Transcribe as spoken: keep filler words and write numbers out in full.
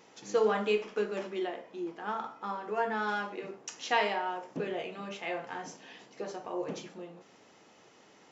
so one day people gonna be like eh tak uh don't want ah shy ah people like you know shy on us because of our achievement